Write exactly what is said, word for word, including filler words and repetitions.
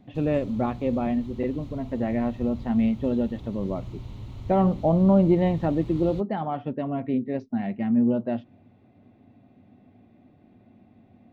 আসলে ব্র্যাকে বা এনএসইউ এরকম কোনো একটা জায়গায় আসলে হচ্ছে আমি চলে যাওয়ার চেষ্টা করব আরকি। কারণ অন্য ইঞ্জিনিয়ারিং সাবজেক্ট গুলোর প্রতি আমার আসলে তেমন একটা ইন্টারেস্ট নাই আরকি। আমি ওগুলাতে আস